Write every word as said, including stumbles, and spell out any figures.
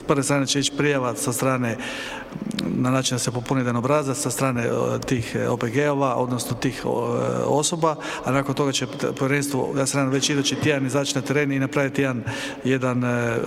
prve strane će ići prijava sa strane, na način da se popuni jedan obrazac sa strane tih O P G-ova, odnosno tih osoba, a nakon toga će povjerenstvo, ja se nadam već idući tjedan izaći na teren i napraviti jedan, jedan